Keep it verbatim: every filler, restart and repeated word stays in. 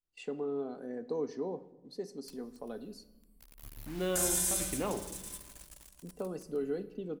que chama é, Dojo. Não sei se você já ouviu falar disso. Não, sabe que não? Então, esse Dojo é incrível.